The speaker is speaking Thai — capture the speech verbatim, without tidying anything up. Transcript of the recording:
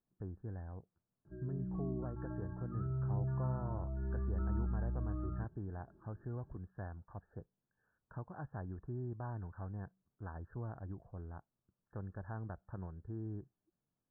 ปีที่แล้วมีครูวัยเกษียณคนหนึ่งเขาก็เกษียณอายุมาได้ประมาณ สี่ห้า ปีแล้วเขาชื่อว่าคุณแซมคอปเชตเขาก็อาศัยอยู่ที่บ้านของเขาเนี่ยหลายชั่วอายุคนละจนกระทั่งแบบถนนที่